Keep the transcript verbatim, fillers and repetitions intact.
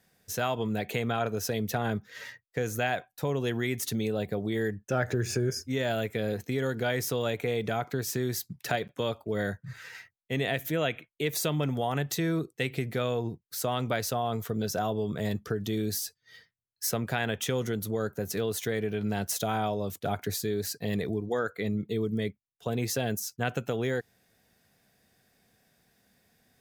this album that came out at the same time, because that totally reads to me like a weird Doctor Seuss. Yeah, like a Theodore Geisel, like a Doctor Seuss type book where, and I feel like if someone wanted to, they could go song by song from this album and produce some kind of children's work that's illustrated in that style of Doctor Seuss, and it would work and it would make plenty sense. Not that the lyric